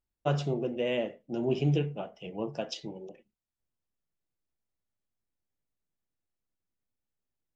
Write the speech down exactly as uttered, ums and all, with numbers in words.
원가층은 근데 너무 힘들 것 같아요. 원가층은.